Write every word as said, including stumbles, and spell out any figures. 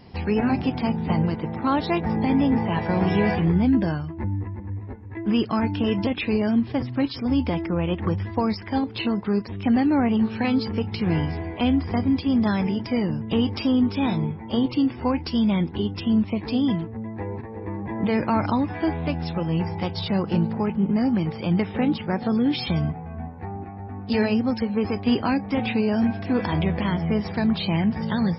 three architects and with the project spending several years in limbo. The Arcade de Triomphe is richly decorated with four sculptural groups commemorating French victories in seventeen ninety-two, eighteen ten, eighteen fourteen and eighteen fifteen. There are also six reliefs that show important moments in the French Revolution. You're able to visit the Arc de Triomphe through underpasses from Champs-Élysées.